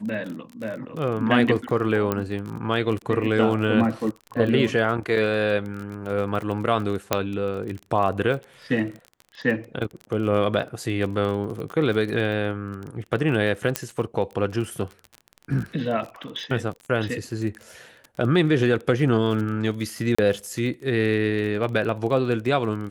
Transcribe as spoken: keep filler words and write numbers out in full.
bello, bello. Uh, Michael Corleone, sì, Michael Corleone, esatto, Michael Corleone. E lì c'è anche uh, Marlon Brando che fa il, il padre. Sì, sì. Eh, quello, vabbè, sì, vabbè, quello è, eh, il padrino è Francis Ford Coppola, giusto? Esatto, sì. Esatto, Francis, sì. sì. A me invece di Al Pacino ne ho visti diversi. E, vabbè, L'Avvocato del Diavolo